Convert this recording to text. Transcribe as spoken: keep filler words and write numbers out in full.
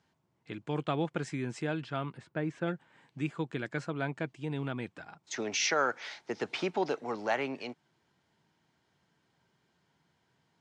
El portavoz presidencial Sean Spicer dijo que la Casa Blanca tiene una meta. To ensure that the people that we're letting in